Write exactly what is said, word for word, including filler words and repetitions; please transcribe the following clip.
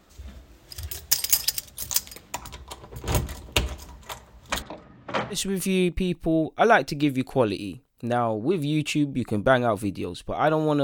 This review, people, I like to give you quality. Now, with YouTube, you can bang out videos, but I don't want to